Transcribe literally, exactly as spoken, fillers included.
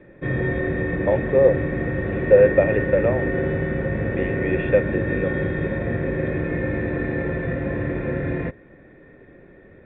Encore, il savait parler sa langue, mais il lui échappe des énormités.